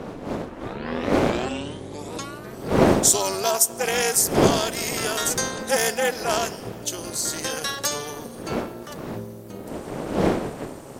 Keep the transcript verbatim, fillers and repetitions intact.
Son las tres Marías en el ancho cielo.